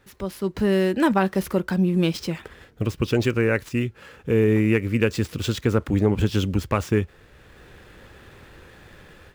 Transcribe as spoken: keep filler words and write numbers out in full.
sposób na walkę z korkami w mieście. Rozpoczęcie tej akcji, jak widać, jest troszeczkę za późno, bo przecież buspasy